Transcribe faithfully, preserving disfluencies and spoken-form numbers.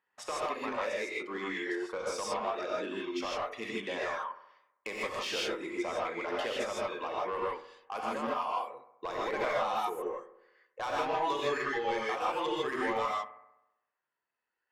stopped getting my ass ate for three years because somebody like literally tried to pin me down and fucking shut it because I when I kept telling them like, bro, I do not bottom. Like, what did I lie for? I don't want a little pretty boy. I don't want a little pretty boy.